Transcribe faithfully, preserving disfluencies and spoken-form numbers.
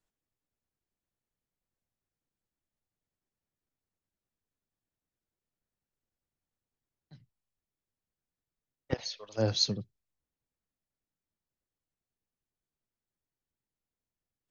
É absurdo, é absurdo.